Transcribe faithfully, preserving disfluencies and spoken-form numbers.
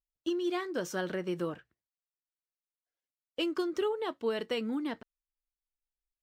y mirando a su alrededor. Encontró una puerta en una